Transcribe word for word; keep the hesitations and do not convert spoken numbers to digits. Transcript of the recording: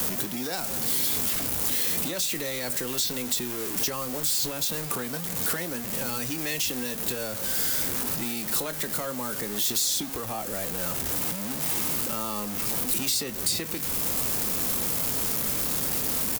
You could do that. Yesterday, after listening to John, what's his last name? Cramen. Cramen. Uh, he mentioned that uh, the collector car market is just super hot right now. Mm-hmm. Um, he said typically...